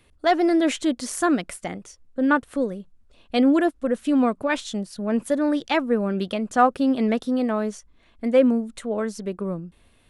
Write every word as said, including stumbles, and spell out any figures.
Levin understood to some extent, but not fully, and would have put a few more questions when suddenly everyone began talking and making a noise, and they moved towards the big room.